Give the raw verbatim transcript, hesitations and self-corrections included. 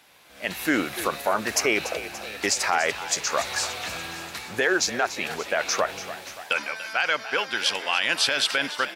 And food from farm to table is tied to trucks. There's nothing without trucking. The Nevada Builders Alliance has been